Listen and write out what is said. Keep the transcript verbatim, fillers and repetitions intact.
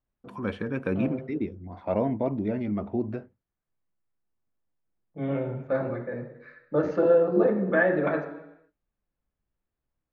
ادخل اشارك اجيب اه. ميداليه، ما حرام برضو يعني المجهود ده. امم فاهمك، ايه. بس آه، والله عادي الواحد